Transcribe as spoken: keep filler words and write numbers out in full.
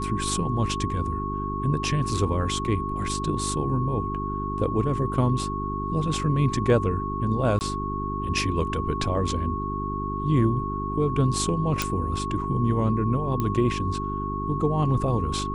through so much together, and the chances of our escape are still so remote that whatever comes, let us remain together unless," and she looked up at Tarzan, "you, who have done so much for us, to whom you are under no obligations, will go on without us.